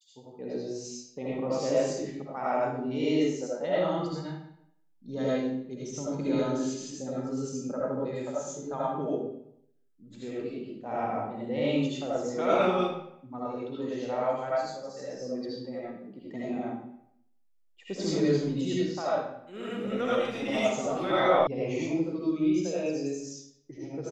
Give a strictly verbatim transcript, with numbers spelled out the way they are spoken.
Porque às vezes tem um processo que fica parado meses, até anos, né? E aí eles estão criando esses sistemas assim para poder facilitar um pouco, de ver o que está pendente, fazer uma leitura geral de vários processos ao mesmo tempo, que tenha, tipo assim, o mesmo pedido, sabe? Hum, não, é legal. E aí junta tudo isso, e às vezes junta